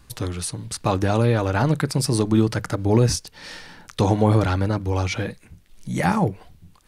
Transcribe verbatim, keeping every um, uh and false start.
takže som spal ďalej, ale ráno, keď som sa zobudil, tak tá bolesť toho môjho ramena bola, že jau,